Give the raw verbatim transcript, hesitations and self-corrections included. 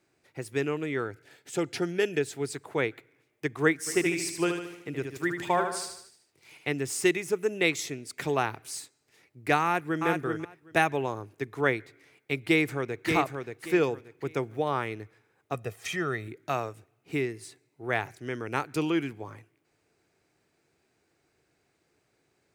has been on the earth. So tremendous was the quake. The great city split into three parts, and the cities of the nations collapsed. God remembered Babylon the Great and gave her the cup filled with the wine of the fury of his wrath. Remember, not diluted wine.